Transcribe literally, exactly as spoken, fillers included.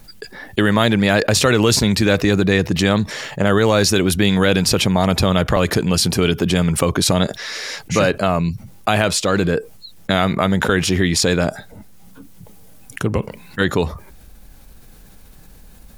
it reminded me, I, I started listening to that the other day at the gym, and I realized that it was being read in such a monotone, I probably couldn't listen to it at the gym and focus on it. Sure. But um, I have started it. I'm, I'm encouraged to hear you say that. Good book. Very cool.